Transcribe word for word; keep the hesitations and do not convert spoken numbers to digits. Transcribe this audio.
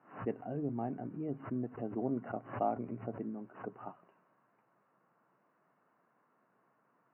wird allgemein am ehesten mit Personenkraftwagen in Verbindung gebracht.